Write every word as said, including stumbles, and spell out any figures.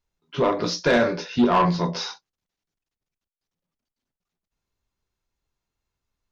To understand, he answered.